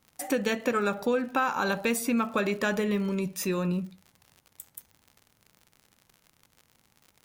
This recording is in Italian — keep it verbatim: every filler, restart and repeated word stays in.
Queste dettero la colpa alla pessima qualità delle munizioni.